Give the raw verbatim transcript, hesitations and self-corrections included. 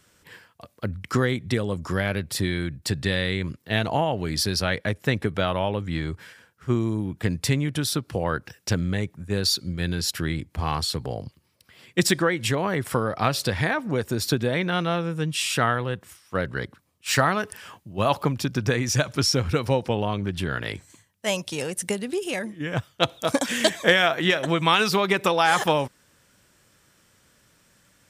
a great deal of gratitude today and always as I, I think about all of you who continue to support to make this ministry possible. It's a great joy for us to have with us today none other than Charlotte Frederick. Charlotte, welcome to today's episode of Hope Along the Journey. Thank you. It's good to be here. Yeah. yeah, yeah. We might as well get the laugh over.